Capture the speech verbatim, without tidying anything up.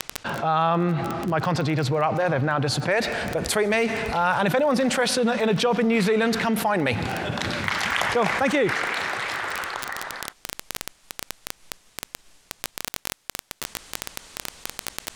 Um, my contact details were up there. They've now disappeared. But tweet me. Uh, and if anyone's interested in a, in a job in New Zealand, come find me. Cool. Thank you.